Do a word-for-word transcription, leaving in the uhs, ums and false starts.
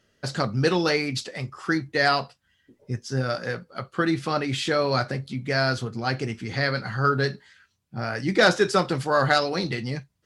It's called Middle Aged and Creeped Out. It's a, a, a pretty funny show. I think you guys would like it if you haven't heard it. Uh, you guys did something for our Halloween, didn't you?